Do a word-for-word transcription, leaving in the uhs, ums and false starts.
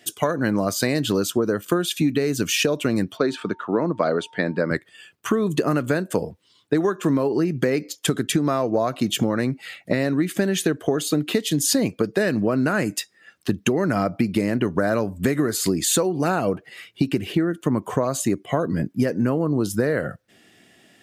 his partner in Los Angeles, where their first few days of sheltering in place for the coronavirus pandemic proved uneventful. They worked remotely, baked, took a two-mile walk each morning, and refinished their porcelain kitchen sink. But then, one night, the doorknob began to rattle vigorously, so loud he could hear it from across the apartment, yet no one was there.